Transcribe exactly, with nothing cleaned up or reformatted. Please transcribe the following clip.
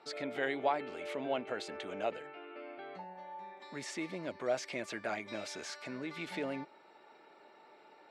can vary widely from one person to another. Receiving a breast cancer diagnosis can leave you feeling